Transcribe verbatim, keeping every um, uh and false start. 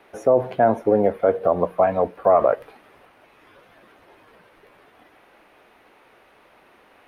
a self-cancelling effect on the final product.